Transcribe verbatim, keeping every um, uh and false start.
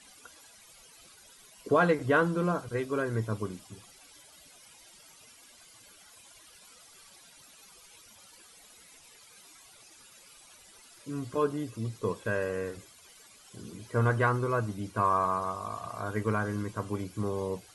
Quale ghiandola regola il metabolismo? Un po' di tutto, cioè c'è una ghiandola adibita a regolare il metabolismo